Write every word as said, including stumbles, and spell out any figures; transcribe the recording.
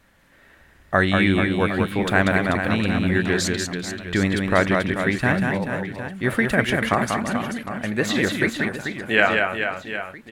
Are you, Are you working full-time at a company and you're just, just, just doing this project in your free time? Well, your free time should cost you money. I mean, this is your free time. Yeah, yeah, yeah.